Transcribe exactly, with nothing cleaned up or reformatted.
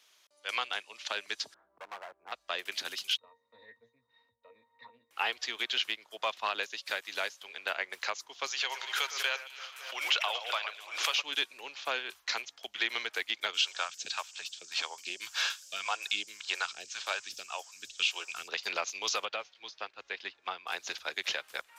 Wenn man einen Unfall mit Sommerreifen hat, bei winterlichen Straßenverhältnissen, dann kann einem theoretisch wegen grober Fahrlässigkeit die Leistung in der eigenen Kaskoversicherung gekürzt werden. Und auch bei einem unverschuldeten Unfall kann es Probleme mit der gegnerischen Kfz-Haftpflichtversicherung geben, weil man eben je nach Einzelfall sich dann auch ein Mitverschulden anrechnen lassen muss. Aber das muss dann tatsächlich immer im Einzelfall geklärt werden.